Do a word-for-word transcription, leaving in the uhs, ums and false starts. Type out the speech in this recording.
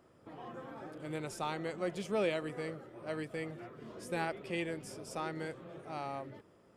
And then assignment, like just really everything, everything. Snap, cadence, assignment. Um,